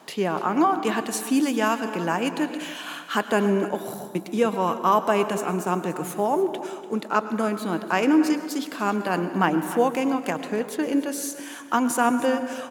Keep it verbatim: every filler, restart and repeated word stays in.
Thea Anger, die hat es viele Jahre geleitet, hat dann auch mit ihrer Arbeit das Ensemble geformt und ab neunzehnhunderteinundsiebzig kam dann mein Vorgänger Gerd Hölzel in das Ensemble